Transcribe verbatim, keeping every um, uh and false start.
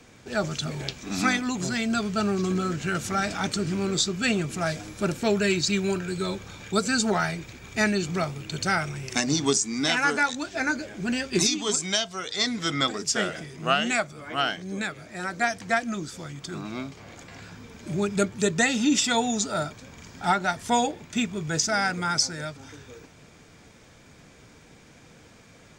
Ever told. Mm-hmm. Frank Lucas ain't never been on a military flight. I took him on a civilian flight for the four days he wanted to go with his wife and his brother to Thailand. And he was never. And I got. And I got when he, he, he was never in the military, right? Never, right? Never. And I got got news for you too. Mm-hmm. When the the day he shows up, I got four people beside myself.